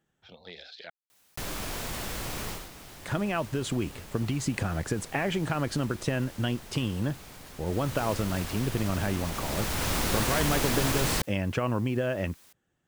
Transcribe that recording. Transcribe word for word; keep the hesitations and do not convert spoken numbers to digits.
Definitely is, yeah. Coming out this week from D C Comics, it's Action Comics number ten nineteen, or one thousand nineteen, depending on how you want to call it, from Brian Michael Bendis and John Romita and